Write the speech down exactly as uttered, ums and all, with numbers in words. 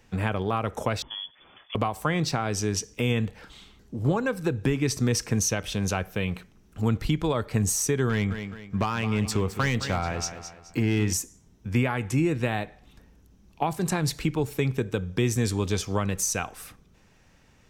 and had a lot of questions about franchises. And one of the biggest misconceptions, I think, when people are considering buying into a franchise is the idea that oftentimes people think that the business will just run itself.